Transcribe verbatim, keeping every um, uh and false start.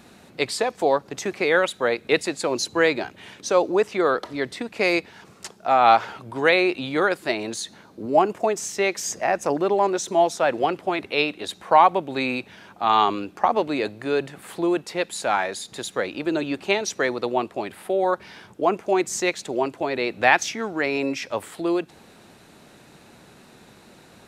except for the two K Aerospray, it's its own spray gun. So with your, your two K uh, gray urethanes, one point six, that's a little on the small side. one point eight is probably, um, probably a good fluid tip size to spray. Even though you can spray with a one point four, one point six to one point eight, that's your range of fluid